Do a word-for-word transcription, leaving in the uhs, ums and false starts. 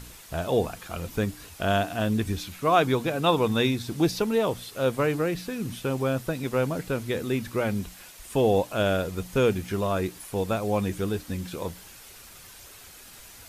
uh, all that kind of thing. Uh, and if you subscribe, you'll get another one of these with somebody else uh, very, very soon. So uh, thank you very much. Don't forget Leeds Grand for uh, the third of July for that one, if you're listening sort of